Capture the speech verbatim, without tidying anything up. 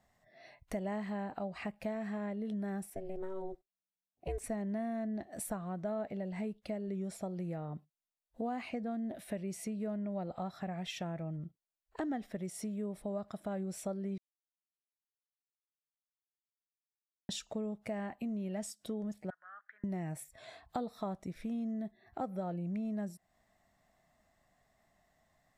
تلاها أو حكاها للناس اللي معه. إنسانان صعدا إلى الهيكل ليصليا، واحد فريسي والآخر عشار. أما الفريسي فوقف يصلي: أشكرك إني لست مثل باقي الناس الخاطفين الظالمين